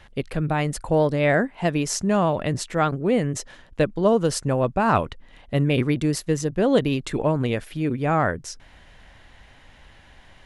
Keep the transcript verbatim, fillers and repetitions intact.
It combines cold air, heavy snow, and strong winds that blow the snow about and may reduce visibility to only a few yards.